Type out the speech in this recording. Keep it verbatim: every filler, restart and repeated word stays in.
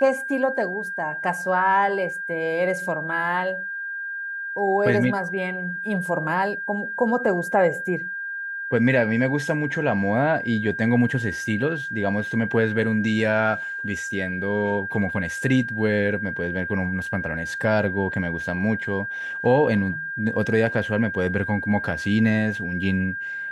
¿qué estilo te gusta? ¿Casual? Este, ¿eres formal? ¿O Pues, eres mi- más bien informal? ¿Cómo, cómo te gusta vestir? pues mira, a mí me gusta mucho la moda y yo tengo muchos estilos. Digamos, tú me puedes ver un día vistiendo como con streetwear, me puedes ver con unos pantalones cargo que me gustan mucho, o en un otro día casual me puedes ver con como casines, un jean